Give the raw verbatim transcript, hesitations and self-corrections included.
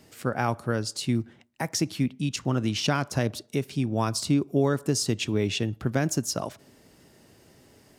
for Alcaraz to execute each one of these shot types if he wants to, or if the situation prevents itself.